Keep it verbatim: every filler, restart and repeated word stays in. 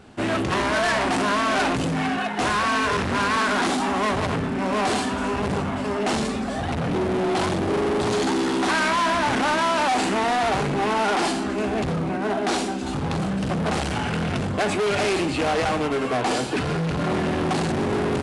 That's real eighties, y'all. Y'all remember about that.